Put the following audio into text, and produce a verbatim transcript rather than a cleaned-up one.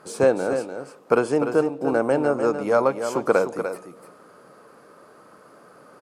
escenes presenten una mena de diàleg socràtic.